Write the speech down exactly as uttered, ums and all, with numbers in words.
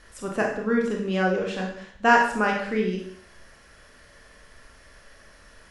It's what's at the root of me, Alyosha. That's my creed.